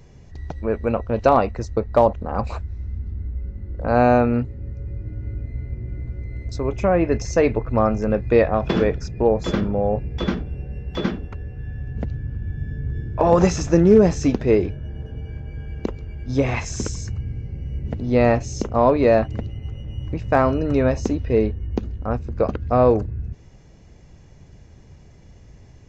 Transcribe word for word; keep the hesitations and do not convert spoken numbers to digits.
we're, we're not going to die because we're God now. um, so we'll try the disable commands in a bit after we explore some more. Oh, this is the new S C P. Yes. Yes. Oh yeah. We found the new S C P. I forgot. Oh.